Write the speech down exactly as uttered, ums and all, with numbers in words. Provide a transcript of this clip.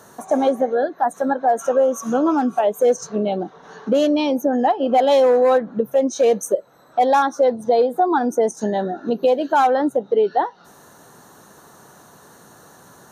customisable customer customisable గా మనం price చేసుకునేము దీన్నే ఇస్తుండ ఇదెಲ್ಲ ఓ డిఫరెంట్ షేప్స్ ಎಲ್ಲ షేప్స్ డైస్ మనం చేస్తున్నాము మీకు ఏది కావాలని చెప్తారు